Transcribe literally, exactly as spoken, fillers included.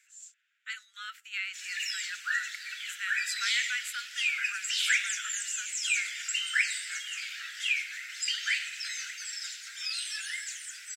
I love the idea for your book. Is that inspired by something, or is it similar to other stuff you've read before? Where did that come from?